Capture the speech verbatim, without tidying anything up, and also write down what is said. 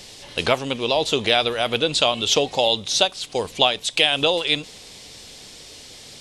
The government will also gather evidence on the so-called sex for flight scandal in